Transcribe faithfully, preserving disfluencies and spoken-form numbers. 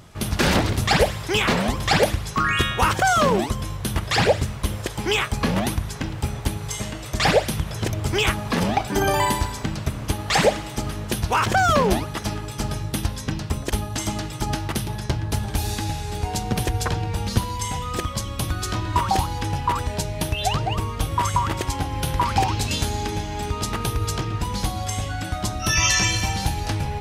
Wahoo! Wahoo!